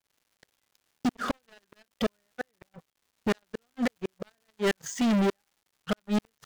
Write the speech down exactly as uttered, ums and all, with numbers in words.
hijo de Alberto Herrera, ladrón de Guevara y Ercilia Ramírez